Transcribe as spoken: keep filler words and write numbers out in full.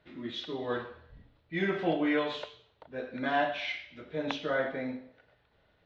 restored. Beautiful wheels that match the pinstriping.